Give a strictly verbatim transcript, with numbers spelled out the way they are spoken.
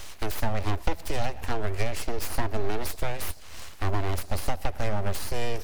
And so we have fifty-eight congregations, seven ministries, and we specifically oversee